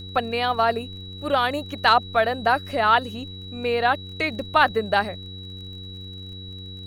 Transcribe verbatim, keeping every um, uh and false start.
ਪੰਨਿਆਂ ਵਾਲੀ ਪੁਰਾਣੀ ਕਿਤਾਬ ਪੜ੍ਹਨ ਦਾ ਖ਼ਿਆਲ ਹੀ ਮੇਰਾ ਢਿੱਡ ਭਰ ਦਿੰਦਾ ਹੈ।